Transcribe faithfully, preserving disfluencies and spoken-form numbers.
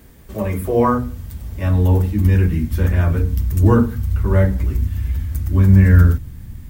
twenty-four, and low humidity to have it work correctly. When they're